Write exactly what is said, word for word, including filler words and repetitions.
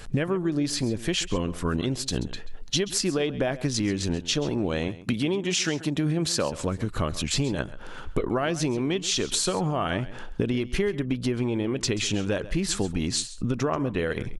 Never releasing the fishbone for an instant, Gypsy laid back his ears in a chilling way, beginning to shrink into himself like a concertina, but rising amidships so high that he appeared to be giving an imitation of that peaceful beast, the dromedary.